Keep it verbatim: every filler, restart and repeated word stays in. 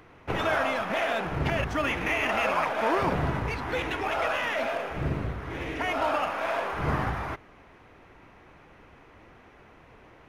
Popularity of head. Head's really manhandling Farouk. He's beating him like an egg. Tangled up.